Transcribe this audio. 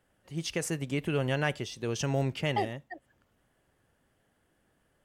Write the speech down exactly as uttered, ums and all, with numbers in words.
هیچ کس دیگه تو دنیا نکشیده باشه ممکنه؟